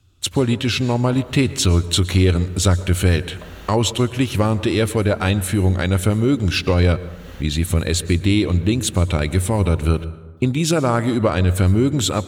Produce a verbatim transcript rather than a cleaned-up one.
zur politischen Normalität zurückzukehren, sagte Feld. Ausdrücklich warnte er vor der Einführung einer Vermögenssteuer, wie sie von S P D und Linkspartei gefordert wird. In dieser Lage über eine Vermögensabgabe